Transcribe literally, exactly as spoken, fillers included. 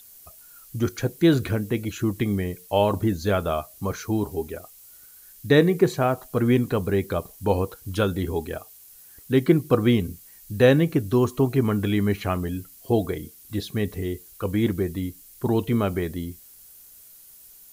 جو چھتیس گھنٹے کی شوٹنگ میں اور بھی زیادہ مشہور ہو گیا۔ ڈینی کے ساتھ پروین کا بریک اپ بہت جلدی ہو گیا، لیکن پروین ڈینی کے دوستوں کی منڈلی میں شامل ہو گئی، جس میں تھے کبیر بیدی، پروتیما بیدی،